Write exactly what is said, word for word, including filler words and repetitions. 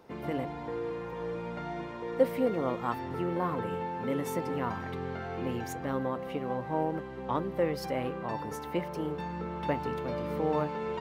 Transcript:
Philip. The funeral of Eulalie Millicent Yard leaves Belmont Funeral Home on Thursday, August fifteenth, twenty twenty-four,